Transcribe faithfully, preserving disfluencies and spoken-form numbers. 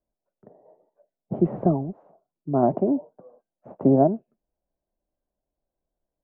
His sons, Martin, Steven,